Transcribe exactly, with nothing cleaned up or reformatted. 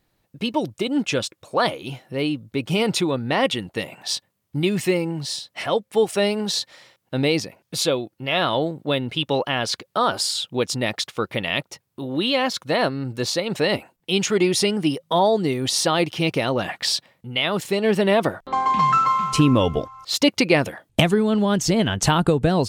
People didn't just play, they began to imagine things. New things, helpful things. Amazing. So now, when people ask us what's next for Connect, we ask them the same thing. Introducing the all-new Sidekick L X. Now thinner than ever. T-Mobile. Stick together. Everyone wants in on Taco Bell's